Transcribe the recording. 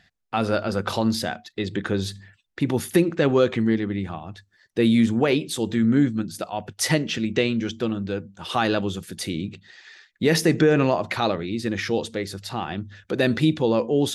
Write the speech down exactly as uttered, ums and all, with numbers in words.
as a, as a concept is because people think they're working really, really hard. They use weights or do movements that are potentially dangerous done under high levels of fatigue. Yes, they burn a lot of calories in a short space of time, but then people are also